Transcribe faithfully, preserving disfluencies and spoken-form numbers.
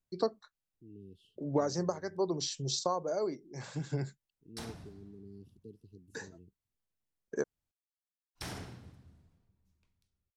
ماشي وعايزين بقى حاجات برضه مش مش صعبة قوي. ماشي يا عم، انا اخترت حد سهل.